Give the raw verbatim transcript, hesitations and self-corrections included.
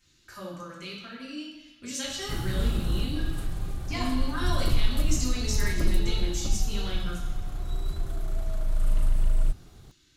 co-birthday party, which is actually really mean. Yeah. And meanwhile, like, Emily's doing this very good thing, and she's feeling her